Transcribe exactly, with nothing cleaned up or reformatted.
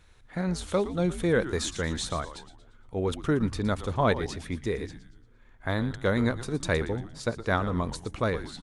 Hans felt no fear at this strange sight, or was prudent enough to hide it if he did, and, going up to the table, sat down amongst the players.